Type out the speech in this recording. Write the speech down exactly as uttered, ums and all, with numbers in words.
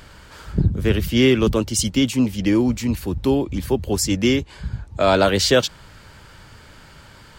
vérifier l'authenticité d'une vidéo ou d'une photo, il faut procéder à la recherche